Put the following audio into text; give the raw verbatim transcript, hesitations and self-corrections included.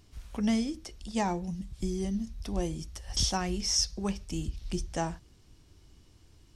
Gwneud iawn un dweud llais wedi gyda.